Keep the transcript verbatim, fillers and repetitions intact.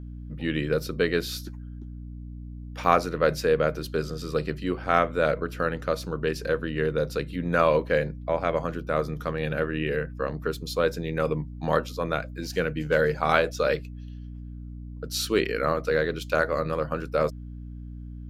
beauty. That's the biggest positive I'd say about this business is like, if you have that returning customer base every year, that's like, you know, okay, I'll have a hundred thousand coming in every year from Christmas lights, and you know the margins on that is going to be very high. It's like, it's sweet, you know, it's like I could just tackle another hundred thousand